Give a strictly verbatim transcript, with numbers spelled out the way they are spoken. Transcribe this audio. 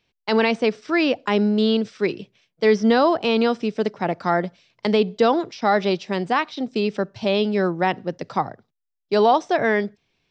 And when I say free, I mean free. There's no annual fee for the credit card, and they don't charge a transaction fee for paying your rent with the card. You'll also earn